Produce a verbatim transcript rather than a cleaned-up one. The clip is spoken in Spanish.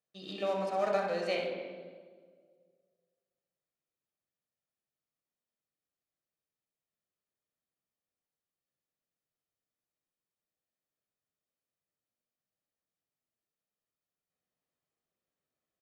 y, y lo vamos abordando desde ahí.